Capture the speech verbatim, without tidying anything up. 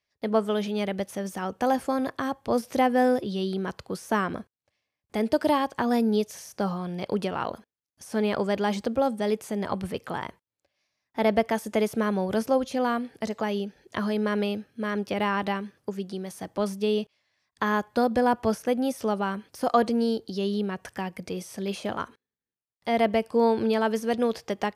Nebo vyloženě Rebece vzal telefon a pozdravil její matku sám. Tentokrát ale nic z toho neudělal. Sonia uvedla, že to bylo velice neobvyklé. Rebeka se tedy s mámou rozloučila, řekla jí: ahoj mami, mám tě ráda, uvidíme se později. A to byla poslední slova, co od ní její matka kdy slyšela. Rebeku měla vyzvednout teta,